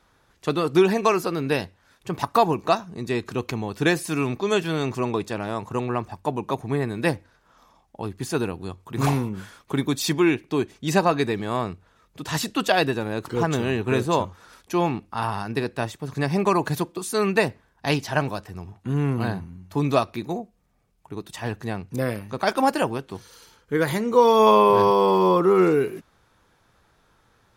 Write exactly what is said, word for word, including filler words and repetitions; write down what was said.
저도 늘 행거를 썼는데 좀 바꿔볼까? 이제 그렇게 뭐 드레스룸 꾸며주는 그런 거 있잖아요. 그런 걸로 한번 바꿔볼까 고민했는데 어, 비싸더라고요. 그리고 음. 그리고 집을 또 이사 가게 되면 또 다시 또 짜야 되잖아요. 그 그렇죠. 판을. 그래서 그렇죠. 좀 아, 안 되겠다 싶어서 그냥 행거로 계속 또 쓰는데 아이 잘한 것 같아 너무. 음. 네. 돈도 아끼고 그리고 또 잘 그냥 네. 그러니까 깔끔하더라고요 또. 그러니까 행거를 네.